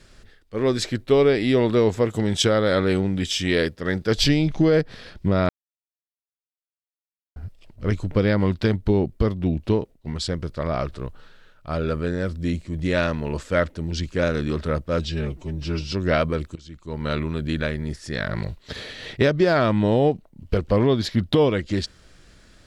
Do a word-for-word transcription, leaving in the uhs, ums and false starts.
Parola di scrittore, io lo devo far cominciare alle undici e trentacinque, ma recuperiamo il tempo perduto, come sempre tra l'altro. Al venerdì chiudiamo l'offerta musicale di Oltre la Pagina con Giorgio Gaber, così come a lunedì la iniziamo. E abbiamo, per Parola di scrittore, che